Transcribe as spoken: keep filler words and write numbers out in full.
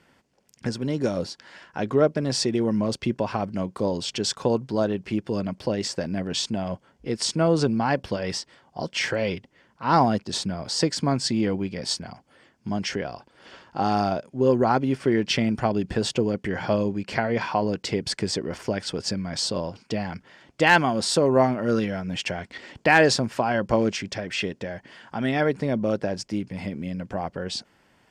As Winnie goes, I grew up in a city where most people have no goals, just cold-blooded people in a place that never snow. It snows in my place. I'll trade. I don't like the snow. Six months a year we get snow. Montreal. Uh, we'll rob you for your chain, probably pistol whip your hoe. We carry hollow tips because it reflects what's in my soul. Damn. Damn, I was so wrong earlier on this track. That is some fire poetry type shit there. I mean, everything about that's deep and hit me in the propers.